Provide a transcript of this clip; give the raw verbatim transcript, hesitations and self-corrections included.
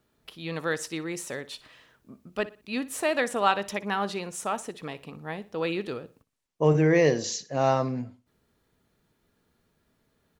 university research. But you'd say there's a lot of technology in sausage making, right? The way you do it. Oh, there is. Um,